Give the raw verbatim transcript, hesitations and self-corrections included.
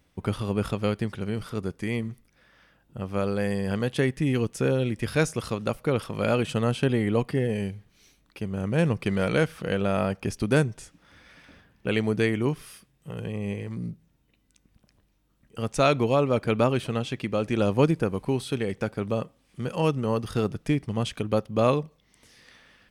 כל כך הרבה חוויות עם כלבים חרדתיים, אבל uh, האמת שהייתי רוצה להתייחס לח... דווקא לחוויה הראשונה שלי, לא כ... כמאמן או כמאלף, אלא כסטודנט ללימודי אילוף. Uh, רצה הגורל והכלבה הראשונה שקיבלתי לעבוד איתה בקורס שלי הייתה כלבה מאוד מאוד חרדתית, ממש כלבת בר,